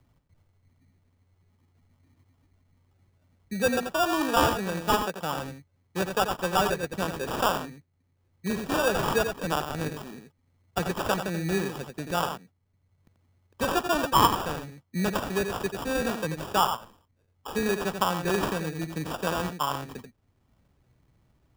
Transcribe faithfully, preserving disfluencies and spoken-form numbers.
When the full moon rising in Pakistan reflects the light of the counted sun, you feel a shift in our energy, as if something new has begun. Discipline often mixed with security and stock creates a foundation as you can stand on today.